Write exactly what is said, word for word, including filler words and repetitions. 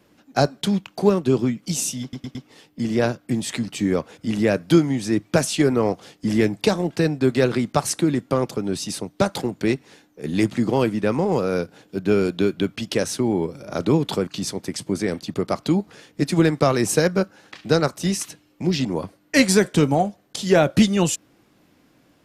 À tout coin de rue, ici, il y a une sculpture. Il y a deux musées passionnants. Il y a une quarantaine de galeries parce que les peintres ne s'y sont pas trompés. Les plus grands, évidemment, euh, de, de, de Picasso à d'autres qui sont exposés un petit peu partout. Et tu voulais me parler, Seb, d'un artiste mouginois. Exactement, qui a pignon sur